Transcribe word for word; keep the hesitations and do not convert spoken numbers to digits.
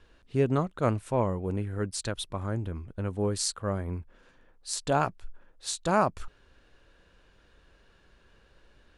He had not gone far when he heard steps behind him and a voice crying, "Stop! Stop!"